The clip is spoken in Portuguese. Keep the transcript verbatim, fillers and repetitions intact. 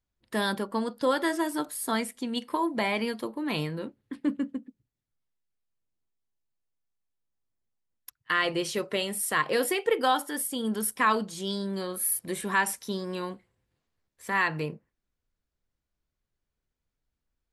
Tanto, eu como todas as opções que me couberem, eu tô comendo. Ai, deixa eu pensar. Eu sempre gosto, assim, dos caldinhos, do churrasquinho, sabe?